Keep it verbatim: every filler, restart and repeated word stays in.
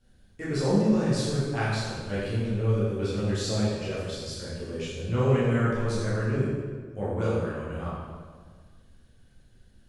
It was only by a sort of accident I came to know that there was another side to Jefferson's speculation that no one in Mariposa ever knew, or will ever know now.